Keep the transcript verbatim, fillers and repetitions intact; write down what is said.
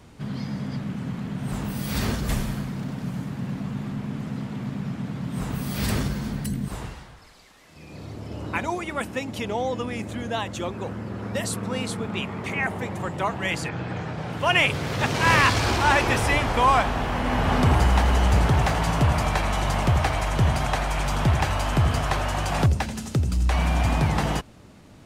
I know what you were thinking all the way through that jungle. This place would be perfect for dirt racing. Funny! I had the same thought.